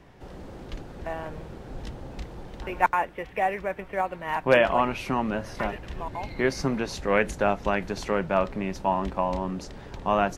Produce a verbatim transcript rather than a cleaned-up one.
Um, they got just scattered weapons throughout the map. Wait, I want to show them this stuff. Here's some destroyed stuff, like destroyed balconies, fallen columns, all that